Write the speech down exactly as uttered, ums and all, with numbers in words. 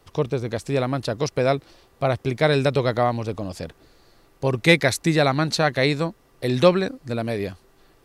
Cortes de Castilla-La Mancha, Cospedal, para explicar el dato que acabamos de conocer. ¿Por qué Castilla-La Mancha ha caído el doble de la media?